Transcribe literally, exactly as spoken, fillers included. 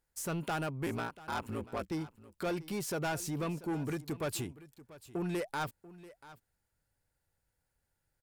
सन्तानब्बेमा आफ्नो पति कल्की सदाशिवमको मृत्युपछि उनले आफ